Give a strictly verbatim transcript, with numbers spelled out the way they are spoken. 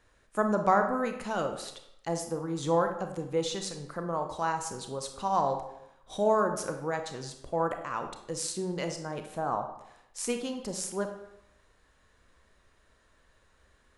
From the Barbary Coast, as the resort of the vicious and criminal classes was called, hordes of wretches poured out as soon as night fell, seeking to slip